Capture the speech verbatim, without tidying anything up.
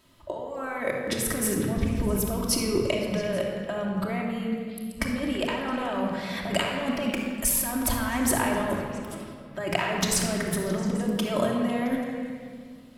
Or just because it's more people it spoke to in the um, Grammy committee. I don't know. Like, I don't think, sometimes I don't, like, I just feel like there's a little bit of guilt in there.